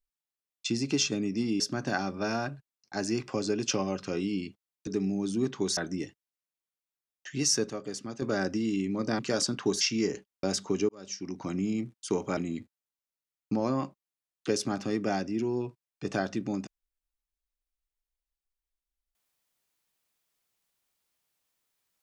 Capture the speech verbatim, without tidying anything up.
چیزی که شنیدی قسمت اول از یک پازل چهارتایی به موضوع توسردیه. توی سه تا قسمت بعدی ما در که اصلا توسعه چیه و از کجا باید شروع کنیم صحبت کنیم. ما قسمت‌های بعدی رو به ترتیب منتقل